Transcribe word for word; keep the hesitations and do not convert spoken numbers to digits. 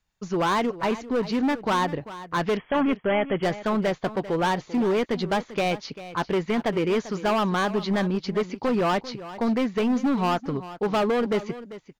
usuário a explodir na quadra. A versão repleta de ação desta popular silhueta de basquete apresenta adereços ao amado dinamite desse coiote, com desenhos no rótulo. O valor desse